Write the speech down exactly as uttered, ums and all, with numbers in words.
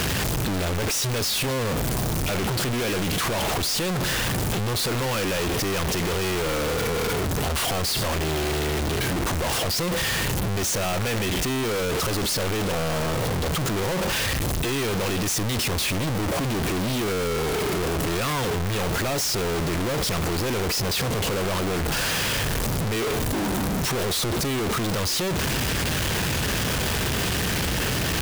la vaccination avait contribué à la victoire prussienne. Non seulement elle a été intégrée euh, en France par les, les, le pouvoir français, mais ça a même été euh, très observé dans, dans toute l'Europe. Et euh, dans les décennies qui ont suivi, beaucoup de pays euh, européens ont mis en place euh, des lois qui imposaient la vaccination contre la variole. Mais pour sauter plus d'un siècle,